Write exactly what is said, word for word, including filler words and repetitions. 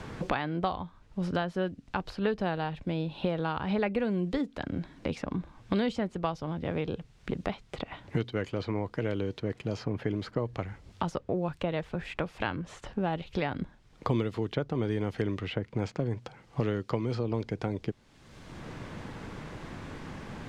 på en dag. Och så där, så absolut har jag lärt mig hela, hela grundbiten. Liksom. Och nu känns det bara som att jag vill bli bättre. Utvecklas som åkare eller utvecklas som filmskapare? Alltså åkare först och främst, verkligen. Kommer du fortsätta med dina filmprojekt nästa vinter? Har du kommit så långt i tanke?